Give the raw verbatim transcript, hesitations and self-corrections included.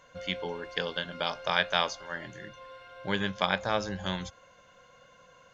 people were killed and about five thousand were injured. More than five thousand homes